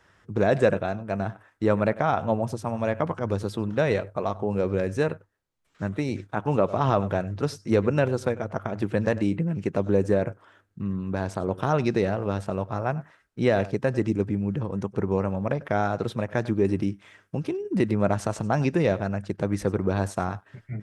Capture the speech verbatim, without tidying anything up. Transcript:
belajar kan, karena ya mereka ngomong sesama mereka pakai bahasa Sunda ya. Kalau aku nggak belajar, nanti aku nggak paham kan. Terus ya benar sesuai kata Kak Juven tadi, dengan kita belajar hmm, bahasa lokal gitu ya, bahasa lokalan, ya kita jadi lebih mudah untuk berbaur sama mereka. Terus mereka juga jadi mungkin jadi merasa senang gitu ya, karena kita bisa berbahasa